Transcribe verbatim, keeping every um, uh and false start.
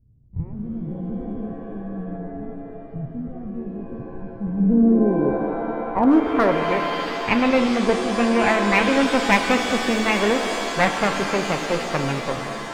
ಅಮಿತ್ ಆಮೇಲೆ ನಿಮಗೆ ಗೊತ್ತಿದ್ದಂಗೆ ಅವ್ರು ಮಾಡಿದಂಥ ಸಾಕಷ್ಟು ಸಿನಿಮಾಗಳು ಬಾಕ್ಸ್ ಆಫೀಸಲ್ಲಿ ಸಕ್ಸಸ್ ಕಂಡು